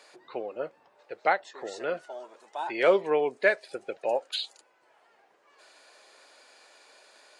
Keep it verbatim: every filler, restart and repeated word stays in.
corner, the back corner, the, back. the overall depth of the box,